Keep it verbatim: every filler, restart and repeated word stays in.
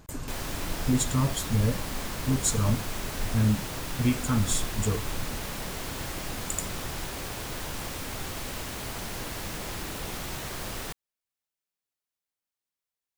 He stops there, looks around, and beckons Joe.